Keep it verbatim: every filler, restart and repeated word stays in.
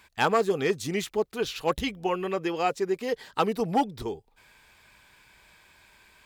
অ্যামাজনে জিনিসপত্রের সঠিক বর্ণনা দেওয়া আছে দেখে আমি তো মুগ্ধ!